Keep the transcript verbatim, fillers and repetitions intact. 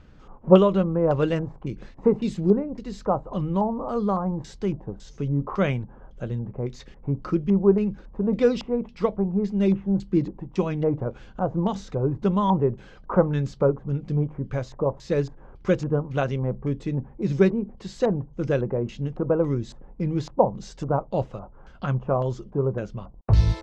Volodymyr Zelensky says he's willing to discuss a non-aligned status for Ukraine. That indicates he could be willing to negotiate dropping his nation's bid to join NATO, as Moscow's demanded. Kremlin spokesman Dmitry Peskov says President Vladimir Putin is ready to send the delegation to Belarus in response to that offer. I'm Charles de Ledesma.